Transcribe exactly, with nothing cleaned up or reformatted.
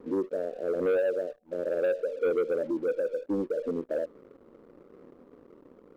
visita alla nuova barra retta sede della biblioteca chimica Unità.